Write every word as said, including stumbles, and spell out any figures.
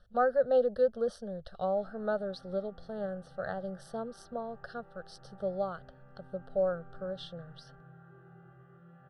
Margaret made a good listener to all her mother's little plans for adding some small comforts to the lot of the poorer parishioners.